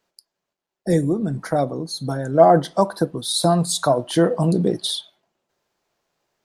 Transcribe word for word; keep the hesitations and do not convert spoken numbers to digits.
A woman travels by a large octopus sun sculpture on the beach.